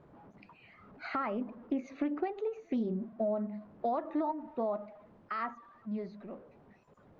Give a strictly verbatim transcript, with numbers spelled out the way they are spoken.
Hyde is frequently seen on Otlong dot Asp Newsgroup.